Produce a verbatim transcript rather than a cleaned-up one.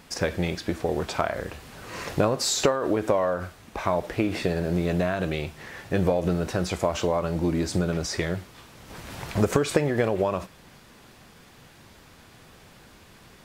techniques before we're tired. Now let's start with our palpation and the anatomy involved in the tensor fasciae lata and gluteus minimus here. The first thing you're going to want to